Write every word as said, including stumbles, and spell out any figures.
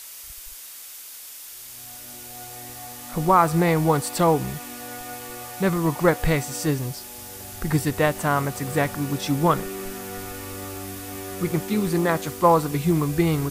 A wise man once told me, never regret past decisions, because at that time that's exactly what you wanted. We confuse the natural flaws of a human being with